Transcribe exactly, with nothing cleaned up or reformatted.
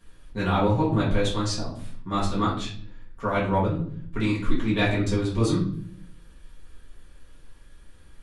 Then I will hold my post myself, Master Much, cried Robin, putting it quickly back into his bosom.